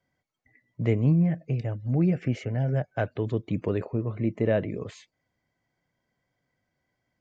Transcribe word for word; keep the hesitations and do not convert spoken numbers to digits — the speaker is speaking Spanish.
De niña era muy aficionada a todo tipo de juegos literarios.